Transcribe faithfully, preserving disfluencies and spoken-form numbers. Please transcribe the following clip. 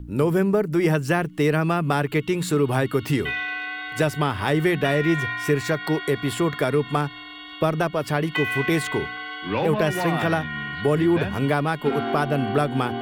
नोभेम्बर दुई हजार तेह्रमा मार्केटिङ सुरु भएको थियो, जसमा हाइवे डायरिज शीर्षकको एपिसोडका रूपमा पर्दा पछाडिको फुटेजको एउटा शृङ्खला बलिउड हङ्गामाको उत्पादन ब्लगमा